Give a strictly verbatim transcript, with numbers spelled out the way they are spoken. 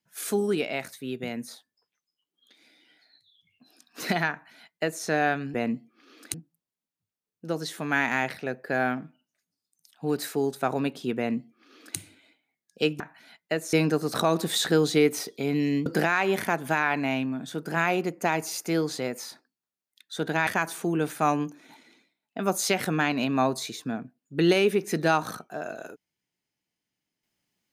voel je echt wie je bent. Ja, het um, ben. Dat is voor mij eigenlijk uh, hoe het voelt, waarom ik hier ben. Ik het, denk dat het grote verschil zit in zodra je gaat waarnemen, zodra je de tijd stilzet, zodra je gaat voelen van, en wat zeggen mijn emoties me? Beleef ik de dag uh,